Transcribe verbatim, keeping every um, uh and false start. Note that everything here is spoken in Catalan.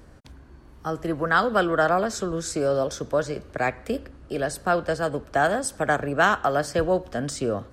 El tribunal valorarà la solució del supòsit pràctic i les pautes adoptades per arribar a la seua obtenció.